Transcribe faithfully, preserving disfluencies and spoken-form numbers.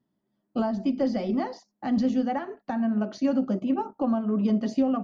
Les dites eines ens ajudaran tant en l'acció educativa com en l'orientació laboral.